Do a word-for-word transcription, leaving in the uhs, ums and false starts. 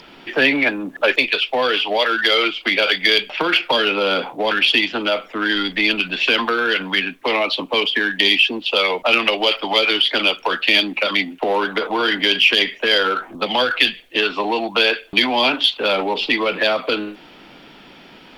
thing. And I think as far as water goes, we had a good first part of the water season up through the end of December, and we did put on some post irrigation. So I don't know what the weather's going to portend coming forward, but we're in good shape there. The market is a little bit nuanced. Uh, we'll see what happens